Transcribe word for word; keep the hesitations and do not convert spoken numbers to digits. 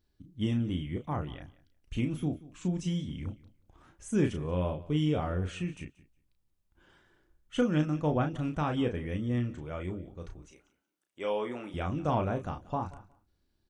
因利于二言，平素枢机以用，四者微而失之。圣人能够完成大业的原因主要有五个途径，有用阳道来感化的，